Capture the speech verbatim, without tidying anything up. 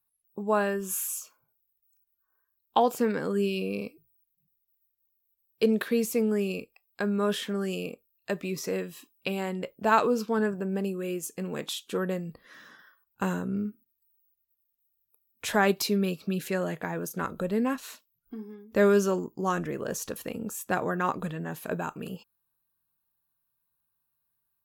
was ultimately increasingly emotionally abusive, and that was one of the many ways in which Jordan um tried to make me feel like I was not good enough. Mm-hmm. There was a laundry list of things that were not good enough about me.